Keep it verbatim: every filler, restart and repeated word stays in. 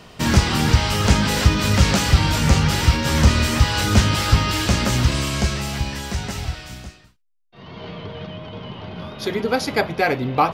Se vi dovesse capitare di imbattere